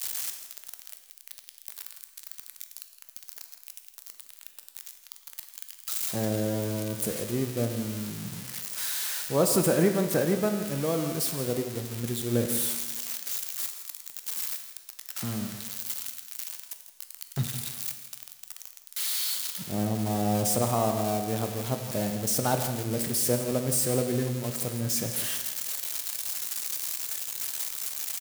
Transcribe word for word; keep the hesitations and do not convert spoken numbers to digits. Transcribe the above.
آه تقريبا وأصل تقريبا تقريبا اللي هو الاسم الغريب ده مريزولاف. مم. هما صراحة بيهبوا حبة يعني، بس أنا عارف إن لا كريستيانو ولا ميسي ولا بيليه هم أكتر ناس يعني.